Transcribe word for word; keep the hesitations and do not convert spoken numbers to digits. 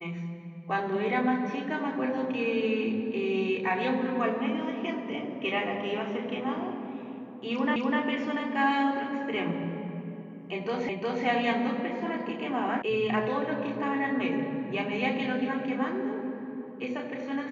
Es cuando era más chica, me acuerdo que, eh, había un grupo al medio de gente, que era la que iba a ser quemada, y una y una persona en cada otro extremo. Entonces entonces habían dos personas que quemaban, eh, a todos los que estaban al medio, y a medida que los iban quemando, esas personas